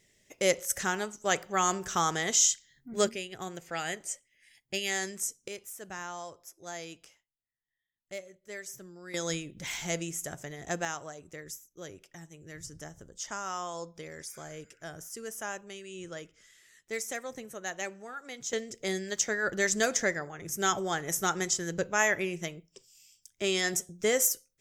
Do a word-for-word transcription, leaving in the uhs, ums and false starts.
It's kind of like rom-com-ish mm-hmm. looking on the front. And it's about like, it, there's some really heavy stuff in it about like, there's like, I think there's the death of a child. There's like a suicide maybe. Like there's several things like that that weren't mentioned in the trigger. There's no trigger warnings, not one. It's not mentioned in the book buy or anything. And this